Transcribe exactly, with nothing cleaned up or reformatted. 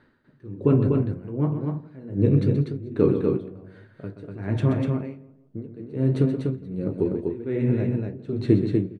Đường quân quân được đúng không? Hay là những chương trình kiểu kiểu giá cho cho những cái chương trình của của vê hay là chương trình